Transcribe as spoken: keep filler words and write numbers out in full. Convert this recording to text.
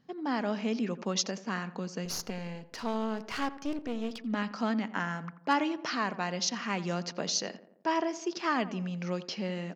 مراحلی رو پشت سر گذاشته تا تبدیل به یک مکان امن برای پرورش حیات باشه. بررسی کردیم این رو که